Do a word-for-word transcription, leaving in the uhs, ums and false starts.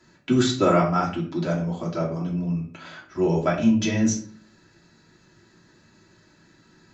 دوست دارم محدود بودن مخاطبانمون رو و این جنس